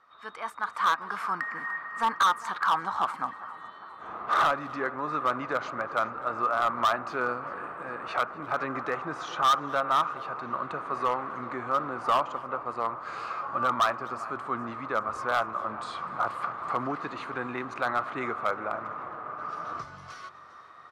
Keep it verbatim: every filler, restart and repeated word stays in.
Wird erst nach Tagen gefunden. Sein Arzt hat kaum noch Hoffnung. Ja, die Diagnose war niederschmetternd. Also er meinte, ich hatte einen Gedächtnisschaden danach. Ich hatte eine Unterversorgung im Gehirn, eine Sauerstoffunterversorgung. Und er meinte, das wird wohl nie wieder was werden. Und er hat vermutet, ich würde ein lebenslanger Pflegefall bleiben.